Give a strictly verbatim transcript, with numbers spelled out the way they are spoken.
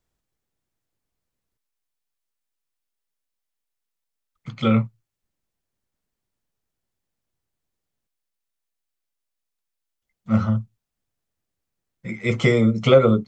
Claro. Ajá. Es que, claro,